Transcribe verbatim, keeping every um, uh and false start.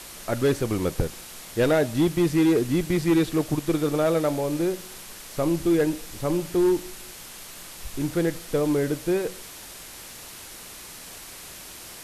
Advisable method. ஏன்னா GB சீரி GB சீரியஸில் கொடுத்துருக்கிறதுனால நம்ம வந்து some to N some to infinite term எடுத்து